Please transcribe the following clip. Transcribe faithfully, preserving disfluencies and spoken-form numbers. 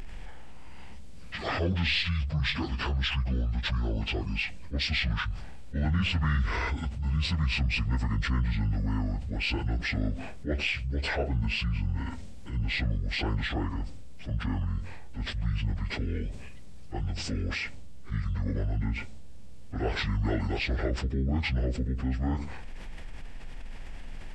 How does Steve Bruce get the chemistry going between our attackers? What's the solution? Well, there needs to be there needs to be some significant changes in the way we're, we're setting up. So what's what's happened this season? Uh, in the summer, we've signed a striker from Germany that's reasonably tall, and of course he can do what London did. But actually, in reality, that's not how football works and how football players work.